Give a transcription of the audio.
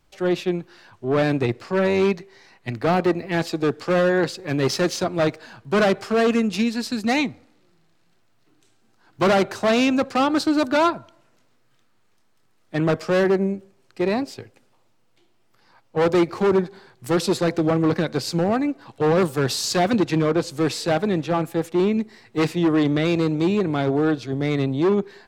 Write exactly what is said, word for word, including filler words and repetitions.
when they prayed and God didn't answer their prayers, and they said something like, but I prayed in Jesus' name. But I claim the promises of God. And my prayer didn't get answered. Or they quoted verses like the one we're looking at this morning, or verse seven. Did you notice verse seven in John fifteen? If you remain in me and my words remain in you,